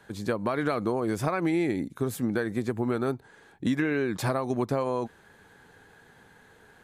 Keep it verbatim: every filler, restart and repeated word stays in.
진짜 말이라도 사람이 그렇습니다. 이렇게 이제 보면은 일을 잘하고 못하고